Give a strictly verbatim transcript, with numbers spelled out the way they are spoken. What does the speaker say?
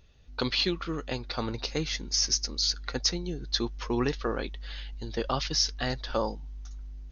Computer and communication systems continue to proliferate in the office and home.